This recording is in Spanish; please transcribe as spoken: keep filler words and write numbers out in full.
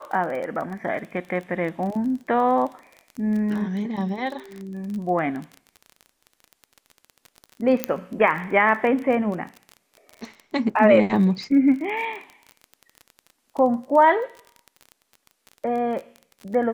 A ver, vamos a ver qué te pregunto. A ver, a ver. Bueno. Listo, ya, ya pensé en una. A ver. Veamos. ¿Con cuál eh, de los